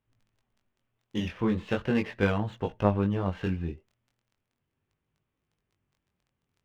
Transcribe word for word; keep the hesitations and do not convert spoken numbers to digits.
Il faut une certaine expérience pour parvenir à s'élever.